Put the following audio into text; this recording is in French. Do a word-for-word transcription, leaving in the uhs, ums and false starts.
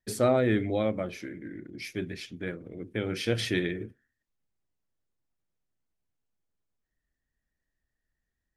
ça, et moi, bah, je, je fais des, des, des recherches et